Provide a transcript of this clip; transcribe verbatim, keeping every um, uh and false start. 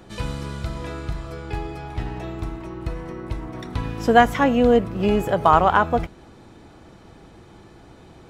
So that's how you would use a bottle applicator.